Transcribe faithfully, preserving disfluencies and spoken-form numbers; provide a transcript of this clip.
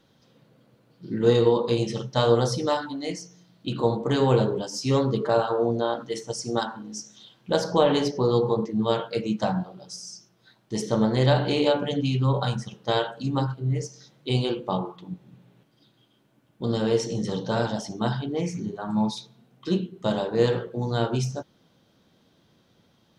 Luego he insertado las imágenes y compruebo la duración de cada una de estas imágenes, las cuales puedo continuar editándolas. De esta manera he aprendido a insertar imágenes en el Powtoon. Una vez insertadas las imágenes, le damos clic para ver una vista.